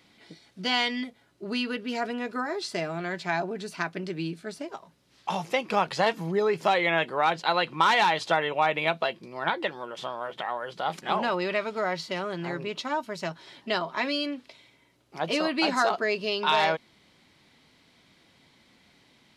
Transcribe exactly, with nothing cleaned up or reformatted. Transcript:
then we would be having a garage sale, and our child would just happen to be for sale. Oh, thank God, because I really thought you were going to have a garage. I like my eyes started widening up. Like, we're not getting rid of some of our Star Wars stuff. No, no, we would have a garage sale, and there um, would be a child for sale. No, I mean, I'd it sell, would be I'd heartbreaking, sell, but. I,